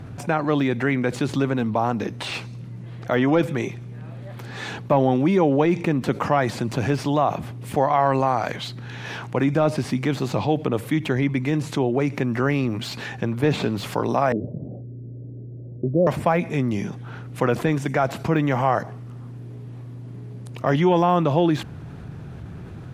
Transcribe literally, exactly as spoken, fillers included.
It's not really a dream. That's just living in bondage. Are you with me? But when we awaken to Christ and to his love for our lives, what he does is he gives us a hope and a future. He begins to awaken dreams and visions for life. Is there a fight in you for the things that God's put in your heart? Are you allowing the Holy Spirit